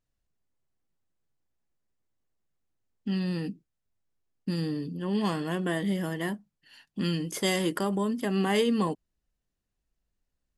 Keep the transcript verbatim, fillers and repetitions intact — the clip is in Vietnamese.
Ừ. Ừ, đúng rồi, mấy bà thì hồi đó. Ừ, xe thì có bốn trăm mấy một.